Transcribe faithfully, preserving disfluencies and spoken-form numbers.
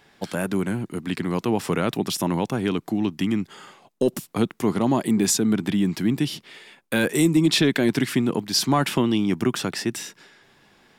altijd doen. Hè. We blikken nog altijd wat vooruit, want er staan nog altijd hele coole dingen op het programma in december drieëntwintig. Eén uh, dingetje kan je terugvinden op de smartphone die in je broekzak zit.